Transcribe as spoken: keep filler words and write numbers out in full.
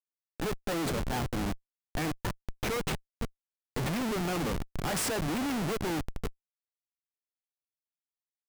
good things are happening. And church, if you remember, I said we didn't give them